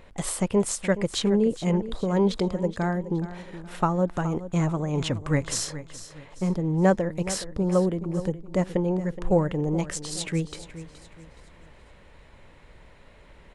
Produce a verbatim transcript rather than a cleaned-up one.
A second struck a chimney and plunged into the garden, followed by an avalanche of bricks. And another exploded with a deafening report in the next street.